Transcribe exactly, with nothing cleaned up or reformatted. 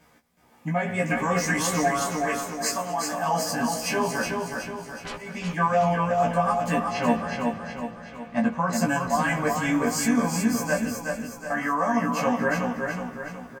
You might be at the grocery store with someone else's children, maybe your own adopted children, and a person in line with you assumes that are your own children.